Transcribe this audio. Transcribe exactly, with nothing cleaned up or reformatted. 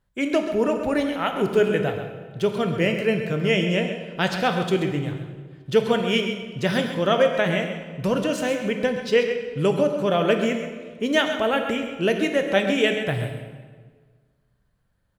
ᱤᱧ ᱫᱚ ᱯᱩᱨᱟᱹ ᱯᱩᱨᱤᱧ ᱟᱫ ᱩᱛᱟᱹᱨ ᱞᱮᱫᱟ ᱡᱚᱠᱷᱚᱱ ᱵᱮᱝᱠ ᱨᱮᱱ ᱠᱟᱹᱢᱤᱭᱟᱹ ᱤᱧᱮ ᱟᱪᱠᱟ ᱦᱚᱪᱚ ᱞᱤᱫᱤᱧᱟ ᱡᱚᱠᱷᱚᱱ ᱤᱧ ᱡᱟᱦᱟᱸᱧ ᱠᱚᱨᱟᱣᱮᱫ ᱛᱟᱦᱮᱸ ᱫᱷᱳᱨᱡᱳ ᱥᱟᱹᱦᱤᱡ ᱢᱤᱫᱴᱟᱝ ᱪᱮᱠ ᱞᱚᱜᱚᱫ ᱠᱚᱨᱟᱣ ᱞᱟᱹᱜᱤᱫ ᱤᱧᱟᱹᱜ ᱯᱟᱞᱟᱴᱤ ᱞᱟᱹᱜᱤᱫ ᱮ ᱛᱟᱺᱜᱤ ᱮᱫ ᱛᱟᱦᱮᱸ ᱾